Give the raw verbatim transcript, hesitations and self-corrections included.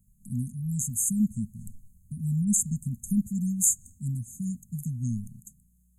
in the eyes of some people, that we must be contemplatives in the heat of the world.